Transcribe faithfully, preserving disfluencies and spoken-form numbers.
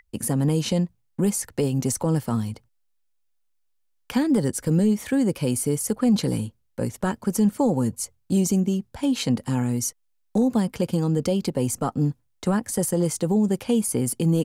examination, risk being disqualified. Candidates can move through the cases sequentially, both backwards and forwards, using the patient arrows, or by clicking on the database button to access a list of all the cases in the